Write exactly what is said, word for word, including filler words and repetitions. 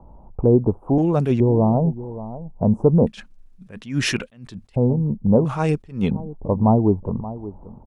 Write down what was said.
Play the fool under your eye, and submit that you should entertain no high opinion of my wisdom.